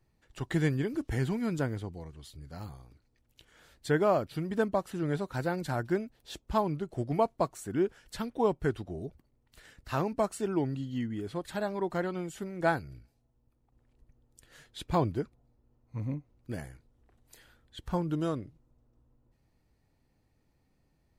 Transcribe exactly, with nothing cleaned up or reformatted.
좋게 된 일은 그 배송 현장에서 벌어졌습니다. 제가 준비된 박스 중에서 가장 작은 십 파운드 고구마 박스를 창고 옆에 두고 다음 박스를 옮기기 위해서 차량으로 가려는 순간 십 파운드? 으흠. 네. 십 파운드면